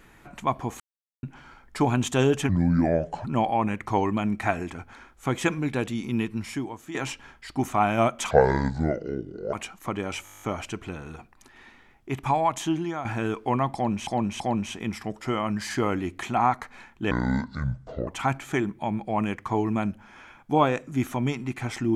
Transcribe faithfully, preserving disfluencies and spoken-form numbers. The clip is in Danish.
var på f***en, tog han stadig til New York, når Ornette Coleman kaldte. For eksempel da de i nitten syvogfirs skulle fejre tredive år for deres første plade. Et par år tidligere havde undergrundsinstruktøren Shirley Clarke lavet en portrætfilm om Ornette Coleman, hvor vi formentlig kan slutte